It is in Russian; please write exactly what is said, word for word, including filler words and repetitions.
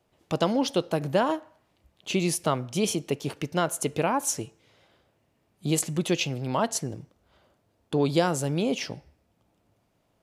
Потому что тогда через там, десять таких пятнадцать операций, если быть очень внимательным, то я замечу,